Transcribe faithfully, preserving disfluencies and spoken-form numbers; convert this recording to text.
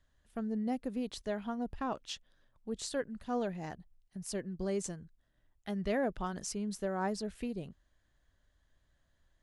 From the neck of each there hung a pouch, which certain colour had, and certain blazon, and thereupon it seems their eyes are feeding.